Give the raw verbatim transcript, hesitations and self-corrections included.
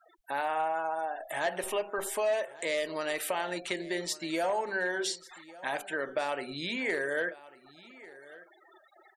uh, had to flip her foot, and when I finally convinced the owners, after about a year,